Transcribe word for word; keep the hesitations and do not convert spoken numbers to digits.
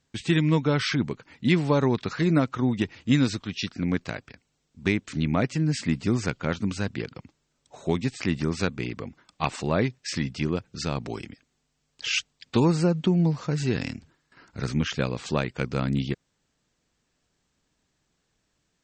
Допустили много ошибок и в воротах, и на круге, и на заключительном этапе. Бейб внимательно следил за каждым забегом. Хогет следил за Бейбом, а Флай следила за обоими. «Что задумал хозяин?» — размышляла Флай, когда они ехали.